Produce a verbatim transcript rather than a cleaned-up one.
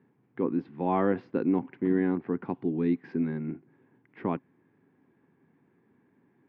got this virus that knocked me around for a couple of weeks, and then tried